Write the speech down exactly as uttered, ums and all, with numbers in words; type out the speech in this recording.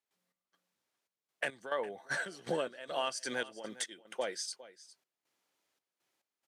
And Roe has won, and Austin has won two, twice.